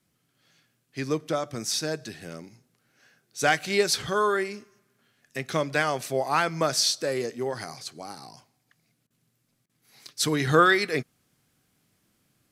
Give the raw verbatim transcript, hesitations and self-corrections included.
He looked up and said to him, Zacchaeus, hurry and come down, for I must stay at your house. Wow. So he hurried and